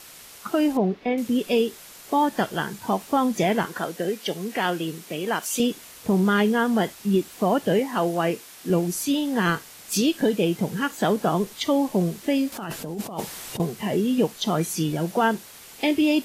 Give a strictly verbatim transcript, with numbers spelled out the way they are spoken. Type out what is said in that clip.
驅控 N B A 波特蘭拓荒者籃球隊總教練比納斯同邁阿密熱火隊後衛盧斯亞指佢哋同黑手黨操控非法賭博同體育賽事有關。N B A